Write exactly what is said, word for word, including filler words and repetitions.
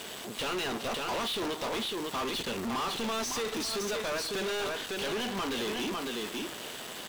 ජනයන්ට අවශ්‍ය වුණු අවශ්‍ය වුණු පාවිච්චි කරනවා. මාර්තු මාසයේ තිස් වෙනිදා පැවැත්වෙන කැබිනට් මණ්ඩලයේදී මණ්ඩලයේදී